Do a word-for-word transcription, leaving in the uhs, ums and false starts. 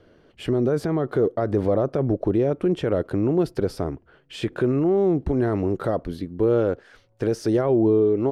Și mi-am dat seama că adevărata bucurie atunci era când nu mă stresam și când nu îmi puneam în cap, zic, bă, trebuie să iau